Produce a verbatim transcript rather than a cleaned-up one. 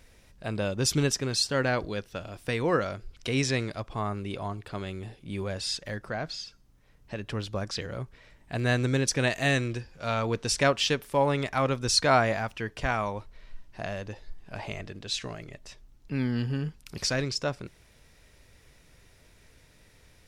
And uh, this minute's going to start out with uh, Feora gazing upon the oncoming U S aircrafts headed towards Black Zero. And then the minute's going to end uh, with the scout ship falling out of the sky after Cal had a hand in destroying it. Mm-hmm. Exciting stuff. And